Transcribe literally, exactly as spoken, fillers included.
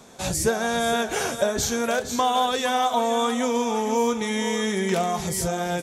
حسين اشرد ما يا عيوني يا حسين